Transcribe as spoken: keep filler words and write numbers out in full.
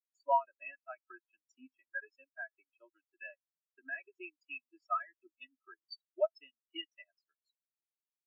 spot of anti-Christian teaching that is impacting children today, the magazine team desired to increase what's in kids' answers.